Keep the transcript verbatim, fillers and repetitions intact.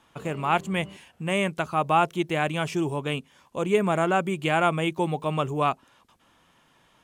आखिर मार्च में नए इंतखाबात की तैयारियां शुरू हो गईं और ये मरहला भी ग्यारह मई को मुकम्मल हुआ।